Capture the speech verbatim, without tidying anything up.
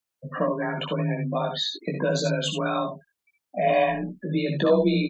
program, twenty-nine bucks. It does that as well. And the Adobe